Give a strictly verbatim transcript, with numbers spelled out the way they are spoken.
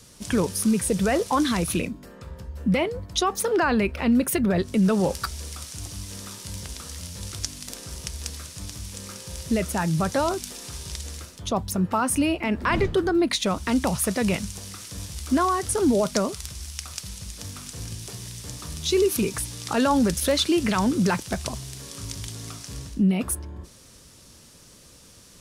cloves. Mix it well on high flame. Then chop some garlic and mix it well in the wok. Let's add butter. Chop some parsley and add it to the mixture and toss it again. Now add some water, chili flakes along with freshly ground black pepper. Next,